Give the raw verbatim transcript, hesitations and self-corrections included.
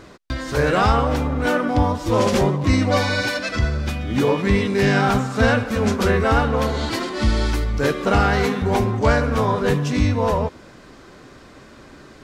Será un hermoso motivo, yo vine a hacerte un regalo, te traigo un cuerno de chivo.